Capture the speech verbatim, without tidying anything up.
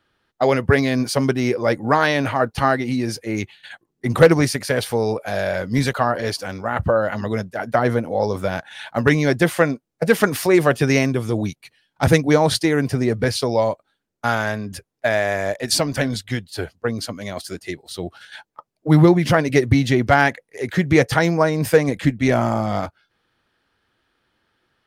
I want to bring in somebody like Ryan Hard Target. He is a incredibly successful uh, music artist and rapper, and we're going to d- dive into all of that. I'm bringing you a different a different flavor to the end of the week. I think we all stare into the abyss a lot, and uh, it's sometimes good to bring something else to the table. So we will be trying to get B J back. It could be a timeline thing. It could be a